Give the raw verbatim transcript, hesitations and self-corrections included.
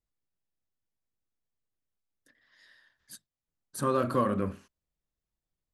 S- Sono d'accordo.